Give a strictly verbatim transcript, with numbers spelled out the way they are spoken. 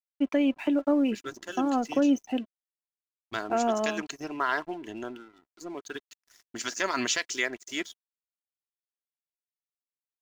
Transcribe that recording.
طيب حلو أوي. مش باتكلّم آه، كتير، كويس حلو. ما آه، مش آه. باتكلّم كتير معاهم لإن ال زي ما قُلت لِك مش باتكلّم عن مشاكلي يعني كتير.